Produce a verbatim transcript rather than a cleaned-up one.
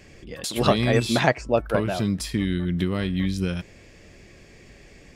Yes, luck. I have max luck right now. Potion two. Do I use that?